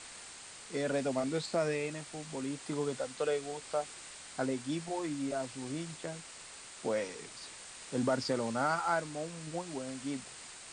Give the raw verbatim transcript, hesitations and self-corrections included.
eh, retomando ese A D N futbolístico que tanto le gusta al equipo y a sus hinchas, pues el Barcelona armó un muy buen equipo.